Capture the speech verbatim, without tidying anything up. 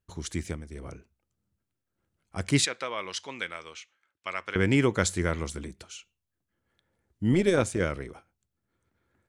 justicia medieval. Aquí se ataba a los condenados para prevenir o castigar los delitos. Mire hacia arriba.